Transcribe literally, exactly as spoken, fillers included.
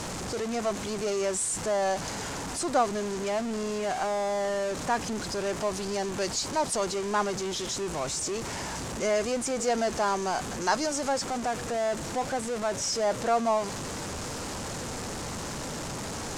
który niewątpliwie jest cudownym dniem i takim, który powinien być na co dzień. Mamy Dzień Życzliwości, więc jedziemy tam nawiązywać kontakty, pokazywać się, promować.